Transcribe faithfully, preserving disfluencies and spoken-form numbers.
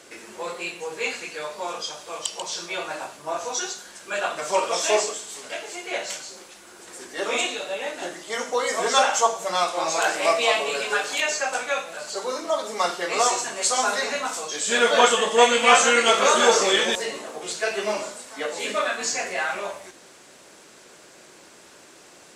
ότι υποδείχθηκε ο χώρος αυτός ως σημείο μεταμόρφωσης, μεταμορφώσεως και τη θητεία σας. Το ίδιο δεν λένε. Επί κύριου Ποίδη, δεν άκουσα πουθενά το όνομα της Δημάρχου. Επί αντιδημαρχίας Καταριότητας. Εγώ δεν μιλάω με τη Δημαρχία, μιλάω σαν δήμαρχος. Εσύ είναι Κώστα, το πρόβλημά σου είναι να ακουστεί ο Ποίδης. Αποκλειστικά και μόνο. Είπαμε εμείς κάτι άλλο.